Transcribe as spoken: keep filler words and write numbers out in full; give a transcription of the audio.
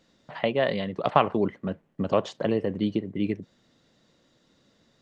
حاجه يعني توقفها على طول، ما, ما تقعدش تقلل تدريجي تدريجي.